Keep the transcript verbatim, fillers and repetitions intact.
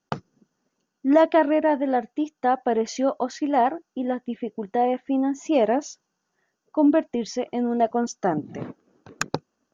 La carrera del artista pareció oscilar y las dificultades financieras convertirse en una constante.